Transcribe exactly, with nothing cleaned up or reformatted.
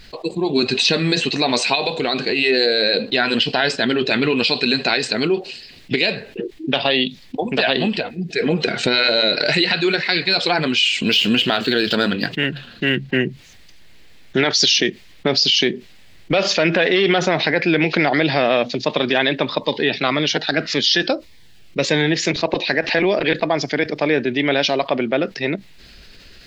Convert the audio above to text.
تخرج وتتشمس وتطلع مع اصحابك، ولو عندك اي يعني نشاط عايز تعمله تعمله، النشاط اللي انت عايز تعمله بجد ده حقيقي، ده ممتع حقيقي. ممتع ممتع ممتع فاي حد يقول لك حاجه كده بصراحه انا مش مش مش مع الفكره دي تماما يعني. م- م- م. نفس الشيء نفس الشيء. بس فانت ايه مثلا الحاجات اللي ممكن نعملها في الفتره دي؟ يعني انت مخطط ايه؟ احنا عملنا شويه حاجات في الشتاء، بس انا نفسي نخطط حاجات حلوه غير طبعا سفريه ايطاليا دي, دي ملهاش علاقه بالبلد هنا.